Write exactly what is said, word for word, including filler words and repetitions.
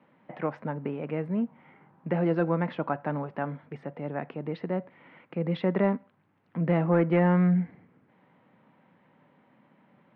rossznak bélyegezni, de hogy azokból meg sokat tanultam, visszatérve a kérdésedet, kérdésedre, de hogy... Um,